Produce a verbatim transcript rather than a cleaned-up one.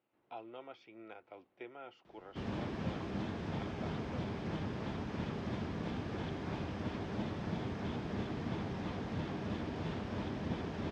El nom assignat al tema es correspon a la municipalitat de